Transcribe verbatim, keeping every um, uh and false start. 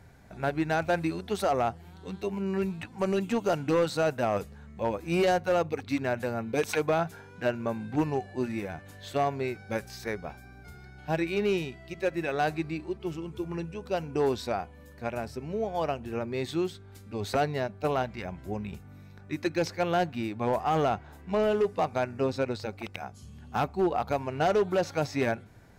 Nabi Nathan diutus Allah untuk menunjuk, menunjukkan dosa Daud, bahwa ia telah berzina dengan Batseba dan membunuh Uria, suami Batseba. Hari ini kita tidak lagi diutus untuk menunjukkan dosa, karena semua orang di dalam Yesus dosanya telah diampuni. Ditegaskan lagi bahwa Allah melupakan dosa-dosa kita. Aku akan menaruh belas kasihan